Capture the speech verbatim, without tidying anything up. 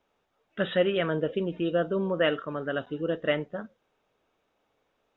Passaríem en definitiva d'un model com el de la figura trenta.